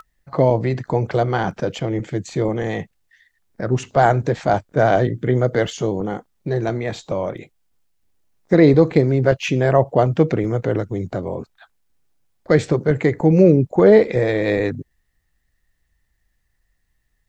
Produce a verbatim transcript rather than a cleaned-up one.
Covid conclamata, c'è un'infezione ruspante fatta in prima persona nella mia storia. Credo che mi vaccinerò quanto prima per la quinta volta. Questo perché comunque eh,